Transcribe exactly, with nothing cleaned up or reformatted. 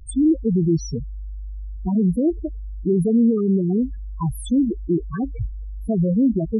fil et de déchets. Par exemple, les amino-acides acides et acres favorisent la